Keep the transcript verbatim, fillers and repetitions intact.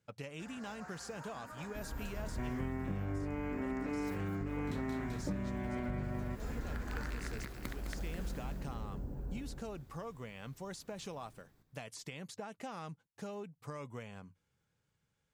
Up to eighty-nine percent off U S P S and U P S. Make the same decisions with Stamps dot com. Use code PROGRAM for a special offer. That's Stamps dot com, code PROGRAM.